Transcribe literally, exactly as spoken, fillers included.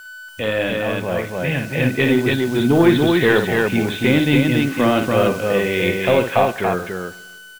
And I was like, man, man. And, and, it was, and it was, the noise was terrible. He was standing in front of a helicopter